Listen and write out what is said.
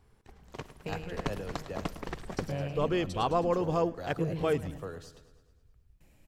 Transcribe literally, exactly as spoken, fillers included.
তবে বাবা বড় ভাউ এখন কয়দিন?